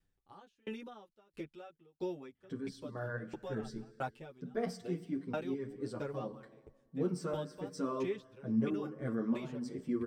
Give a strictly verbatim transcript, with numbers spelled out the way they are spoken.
આ શ્રેણીમાં આવતા કેટલાક લોકો વૈકલ્પિક marriage Percy. The best gift you can give is a hug. One size fits all, and no one ever minds if you